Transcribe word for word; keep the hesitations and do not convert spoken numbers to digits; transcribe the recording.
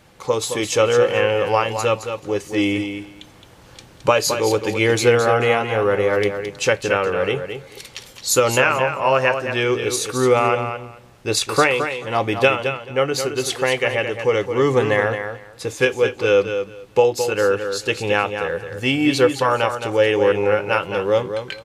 close to each other, and it lines up with the bicycle with the gears that are already on there already. I already checked it out already. So now all I have to do is screw on this crank and I'll be done. Notice that this crank I had to put a groove in there to fit with the bolts that are sticking out there. These are far enough away where they're not in the room.